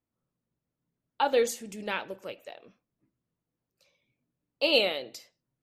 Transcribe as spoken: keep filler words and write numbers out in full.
others who do not look like them. And